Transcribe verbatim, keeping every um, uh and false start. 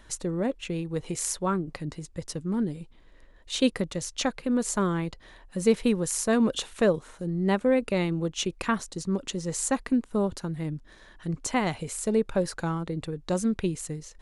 Mister Reggie, with his swank and his bit of money, she could just chuck him aside as if he was so much filth, and never again would she cast as much as a second thought on him and tear his silly postcard into a dozen pieces,